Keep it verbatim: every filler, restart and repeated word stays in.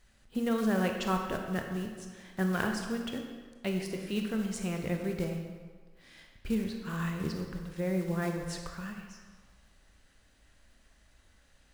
He knows I like chopped up nut meats, and last winter I used to feed from his hand every day. Peter's eyes opened very wide with surprise.